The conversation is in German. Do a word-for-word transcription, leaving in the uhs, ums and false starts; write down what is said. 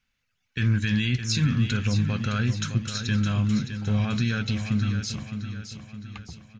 In Venetien und der Lombardei trug sie den Namen "Guardia di Finanza".